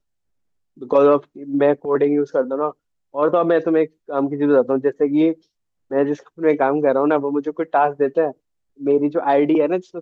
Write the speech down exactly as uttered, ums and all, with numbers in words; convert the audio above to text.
Because of मैं coding use करता हूँ ना। और तो अब मैं तुम्हें एक काम की चीज बताता हूँ, जैसे कि मैं जिस कंपनी में काम कर रहा हूँ ना, वो मुझे कोई टास्क देता है, मेरी जो आईडी है ना जिसमें